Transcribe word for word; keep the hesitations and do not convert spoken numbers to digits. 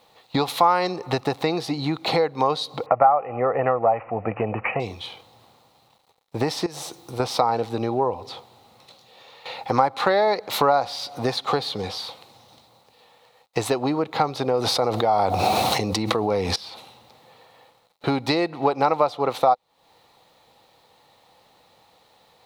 you'll find that the things that you cared most about in your inner life will begin to change. This is the sign of the new world. And my prayer for us this Christmas is that we would come to know the Son of God in deeper ways, who did what none of us would have thought.